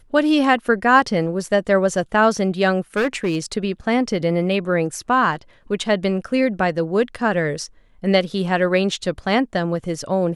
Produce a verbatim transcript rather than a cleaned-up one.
What he had forgotten was that there was a thousand young fir trees to be planted in a neighboring spot, which had been cleared by the woodcutters, and that he had arranged to plant them with his own